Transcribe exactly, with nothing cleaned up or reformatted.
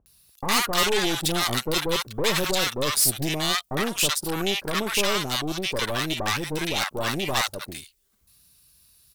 આ કાર્યયોજના અંતર્ગત બે હજાર દસ સુધીમાં અણુ શસ્ત્રોને ક્રમશઃ નાબૂદી કરવાની બાહેધરી આપવાની વાત હતી.